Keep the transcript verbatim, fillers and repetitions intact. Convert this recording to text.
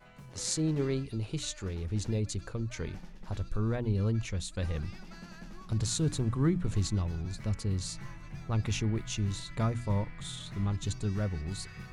The scenery and history of his native country had a perennial interest for him, and a certain group of his novels, that is, Lancashire Witches, Guy Fawkes, The Manchester Rebels,